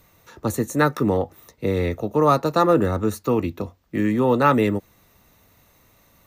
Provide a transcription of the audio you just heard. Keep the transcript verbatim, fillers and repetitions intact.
まあ、切なくも、えー、心温まるラブストーリーというような名目